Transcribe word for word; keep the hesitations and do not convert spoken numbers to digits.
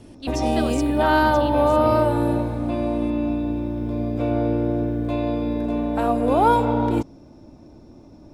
Even if it was I won't be